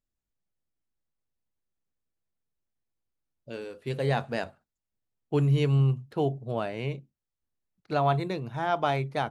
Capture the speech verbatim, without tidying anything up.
เออพี่ก็อยากแบบคุณฮิมถูกหวยรางวัลที่หนึ่งห้าใบจาก